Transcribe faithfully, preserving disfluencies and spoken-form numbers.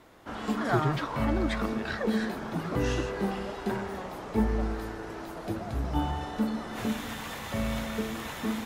嘴真长，还那么长，看着是合适。